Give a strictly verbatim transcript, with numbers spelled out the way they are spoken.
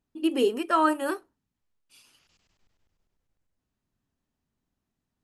đi biển với tôi nữa.